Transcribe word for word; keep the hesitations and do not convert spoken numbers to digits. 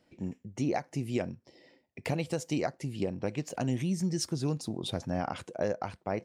Deaktivieren. Kann ich das deaktivieren? Da gibt es eine riesen Diskussion zu. Das heißt, naja, acht, äh, acht Byte